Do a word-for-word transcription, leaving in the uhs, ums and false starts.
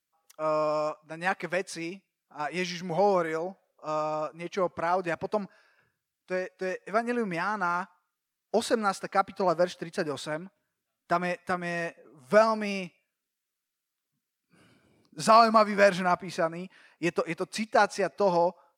uh, na nejaké veci a Ježiš mu hovoril uh, niečo o pravde a potom to je, to je Evangelium Jána, osemnásta kapitola, verš tridsaťosem. Tam je, tam je veľmi zaujímavý verš napísaný. Je to, je to citácia toho,